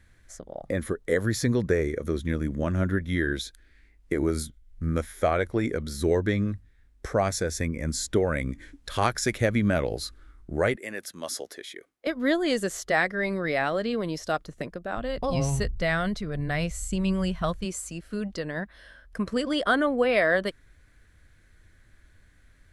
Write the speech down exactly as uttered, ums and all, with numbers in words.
And for every single day of those nearly one hundred years, it was methodically absorbing, processing, and storing toxic heavy metals right in its muscle tissue. It really is a staggering reality when you stop to think about it. Oh. You sit down to a nice, seemingly healthy seafood dinner, completely unaware that